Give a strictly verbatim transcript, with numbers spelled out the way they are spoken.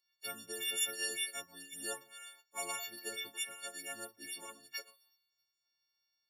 tendeix a tendir a l'Àfrica subsahariana islàmica.